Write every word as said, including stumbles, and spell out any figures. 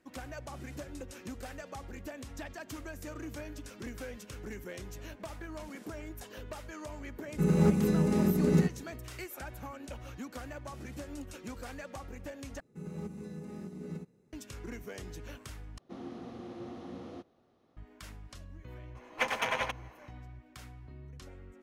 You can never pretend, you can never pretend. Jaja children say revenge, revenge, revenge. Babylon repaint, Babylon repaint. Now what's your judgment? It's at hand. You can never pretend, you can never pretend. Revenge.